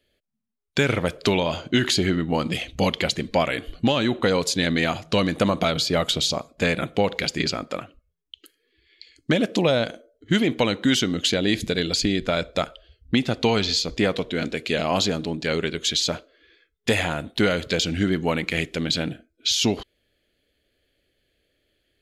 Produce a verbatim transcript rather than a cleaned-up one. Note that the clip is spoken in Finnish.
Tervetuloa Yksi hyvinvointi-podcastin pariin. Mä oon Jukka Joutsiniemi ja toimin tämänpäiväisessä jaksossa teidän podcast-isäntänä. Meille tulee hyvin paljon kysymyksiä Lifterillä siitä, että mitä toisissa tietotyöntekijä- ja asiantuntijayrityksissä tehdään työyhteisön hyvinvoinnin kehittämisen suhteen.